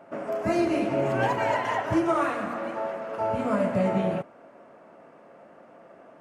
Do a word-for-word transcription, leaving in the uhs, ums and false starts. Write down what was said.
Baby พี่บอยพี่บอย baby